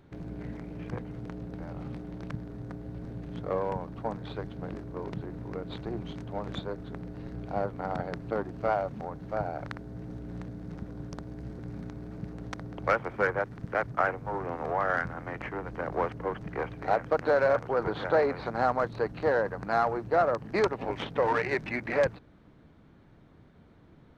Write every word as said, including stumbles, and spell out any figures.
So twenty-six million votes equal that. Stevenson twenty-six and Eisenhower had thirty-five point five. Well, as I say, that, that item moved on the wire, and I made sure that that was posted yesterday. I put that up with the states and how much they carried them. Now, we've got a beautiful story if you'd had...